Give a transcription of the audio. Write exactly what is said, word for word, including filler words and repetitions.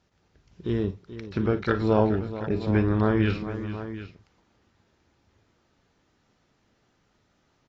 Эй, тебя как зовут? Я тебя ненавижу.